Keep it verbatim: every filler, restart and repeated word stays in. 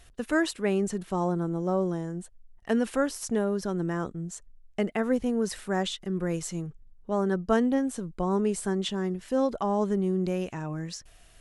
The first rains had fallen on the lowlands, and the first snows on the mountains, and everything was fresh and bracing, while an abundance of balmy sunshine filled all the noonday hours.